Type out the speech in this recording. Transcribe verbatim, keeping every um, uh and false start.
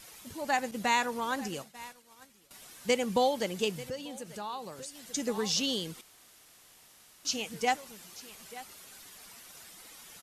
pulled out of the bad Iran deal that emboldened and gave billions of dollars to the regime. Chant death.